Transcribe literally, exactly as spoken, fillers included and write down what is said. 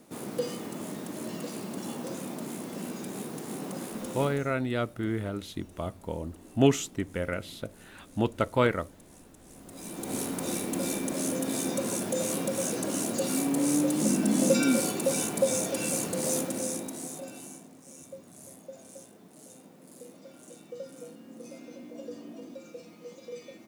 Koiran ja pyyhälsi pakoon, musti perässä, mutta koira